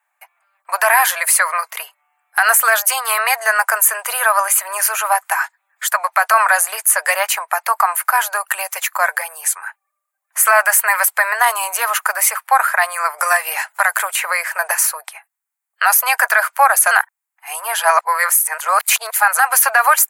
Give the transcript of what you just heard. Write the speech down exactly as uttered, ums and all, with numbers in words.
будоражили все внутри, а наслаждение медленно концентрировалось внизу живота, чтобы потом разлиться горячим потоком в каждую клеточку организма. Сладостные воспоминания девушка до сих пор хранила в голове, прокручивая их на досуге. Но с некоторых пор она и не жаловалась, бы с удовольствием